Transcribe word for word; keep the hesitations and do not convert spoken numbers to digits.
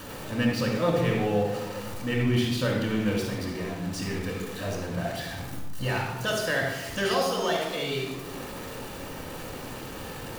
And then it's like, okay, well, maybe we should start doing those things again and see if it has an impact. Yeah, that's fair. There's also like a,